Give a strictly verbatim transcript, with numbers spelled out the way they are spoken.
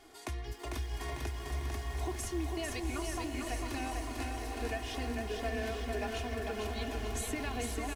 Proximité avec l'ensemble des acteurs de la chaîne de valeur de la marchande automobile, c'est la raison